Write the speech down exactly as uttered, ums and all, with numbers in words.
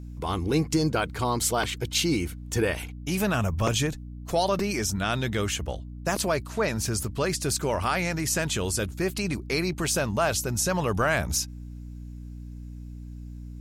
on linkedin.com slash achieve today. Even on a budget, quality is non-negotiable. That's why Quince is the place to score high-end essentials at fifty to eighty percent less than similar brands.